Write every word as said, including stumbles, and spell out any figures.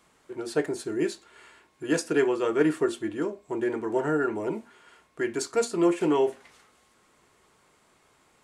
In the second series, yesterday was our very first video on day number one hundred and one. We discussed the notion of